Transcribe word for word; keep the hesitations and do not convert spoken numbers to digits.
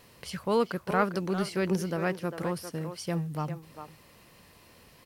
Психолог и правда буду сегодня задавать вопросы всем вам.